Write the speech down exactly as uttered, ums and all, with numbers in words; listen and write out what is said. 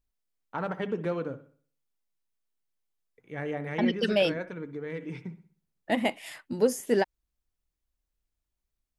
انا بحب الجو ده. يعني يعني هي انا دي كمان. الذكريات اللي بتجيبها لي. بص،